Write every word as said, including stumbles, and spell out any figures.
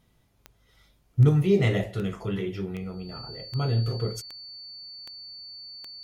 Non viene eletto nel collegio uninominale, ma nel proporzionale.